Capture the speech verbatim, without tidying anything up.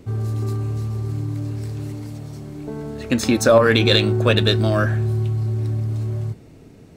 As you can see, it's already getting quite a bit more